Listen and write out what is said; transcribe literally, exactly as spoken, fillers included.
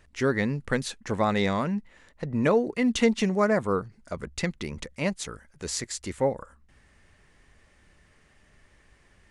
Jurgen, Prince Trevannion, had no intention whatever of attempting to answer the sixty-four.